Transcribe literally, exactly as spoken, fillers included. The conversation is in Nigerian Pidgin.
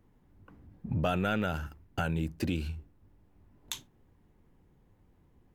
Banana and a tree.